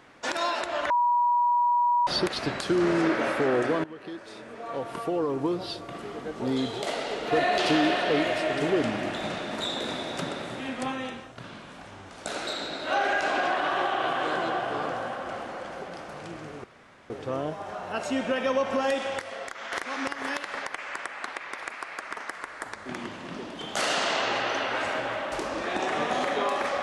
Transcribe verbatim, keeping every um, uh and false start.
Six to two for one wicket of four overs. Need twenty-eight to win. Retire. That's you, Gregor. Well played. Come on, mate.